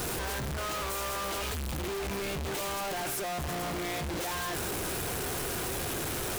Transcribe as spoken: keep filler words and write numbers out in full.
Y mi corazón en gas.